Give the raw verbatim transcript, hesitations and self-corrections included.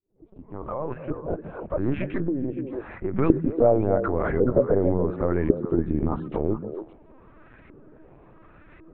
не удавалось сделать. Подвижники были. И был специальный аквариум, который мы выставляли в студии на стол.